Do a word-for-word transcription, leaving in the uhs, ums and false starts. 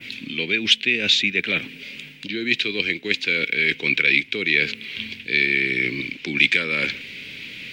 ¿Lo ve usted así de claro? Yo he visto dos encuestas eh, contradictorias eh, publicadas